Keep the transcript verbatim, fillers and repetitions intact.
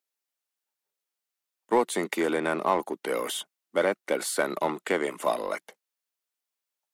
Ruotsinkielinen alkuteos Berättelsen om Kevinfallet.